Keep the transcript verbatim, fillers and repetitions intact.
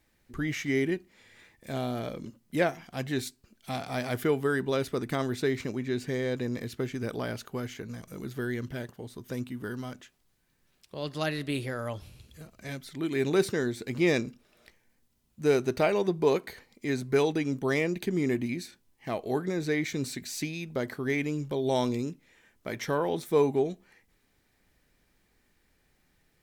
Appreciate it. Um, yeah, I just, I, I feel very blessed by the conversation that we just had, and especially that last question. That, that was very impactful. So thank you very much. Well, delighted to be here, Earl. Yeah, absolutely. And listeners, again, the, the title of the book is Building Brand Communities, How Organizations Succeed by Creating Belonging, by Charles Vogel.